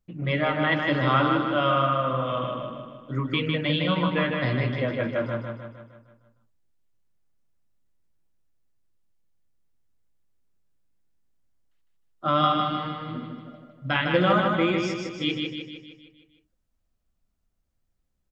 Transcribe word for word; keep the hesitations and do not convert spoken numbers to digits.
मेरा मैं फिलहाल रूटीन में नहीं हूँ, मगर पहले किया करता था। बैंगलोर बेस्ड एक